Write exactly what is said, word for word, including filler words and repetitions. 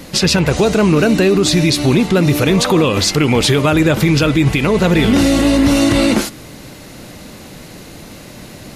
seixanta-quatre amb noranta euros i disponible en diferents colors. Promoció vàlida fins al vint-i-nou d'abril.